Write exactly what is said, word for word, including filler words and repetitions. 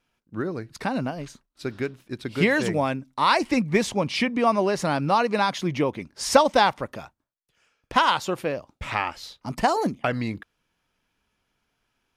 Really? It's kind of nice. It's a good It's a good Here's thing. one. I think this one should be on the list, and I'm not even actually joking. South Africa. Pass or fail? Pass. I'm telling you. I mean,